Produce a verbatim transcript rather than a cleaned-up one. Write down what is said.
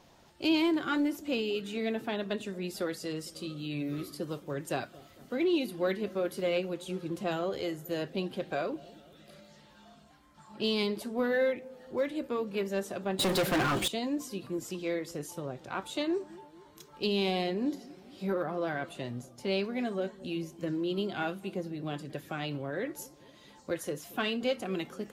And on this page, you're going to find a bunch of resources to use to look words up. We're going to use Word Hippo today, which you can tell is the pink hippo. And to Word, Word Hippo gives us a bunch of different options. You can see here it says select option. And here are all our options. Today we're going to look use the meaning of, because we want to define words. Where it says find it, I'm going to click